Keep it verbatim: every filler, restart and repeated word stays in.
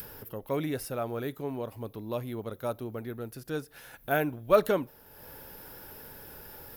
Qawli, assalamu alaikum wa rahmatullahi wa barakatuh, my dear brothers and sisters, and welcome